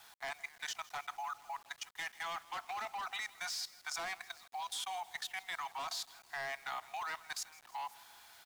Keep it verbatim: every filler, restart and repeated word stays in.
and the additional Thunderbolt port that you get here. But more importantly, this design is also extremely robust and uh, more reminiscent of